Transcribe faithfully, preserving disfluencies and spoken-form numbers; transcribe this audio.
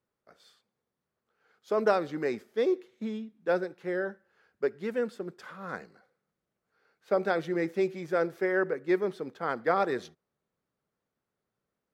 us. Sometimes you may think he doesn't care, but give him some time. Sometimes you may think he's unfair, but give him some time. God is